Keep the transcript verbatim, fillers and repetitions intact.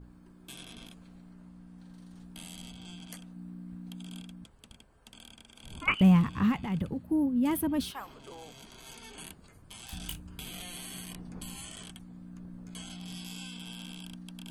Ɗaya a haɗa da uku ya zama sha hudu.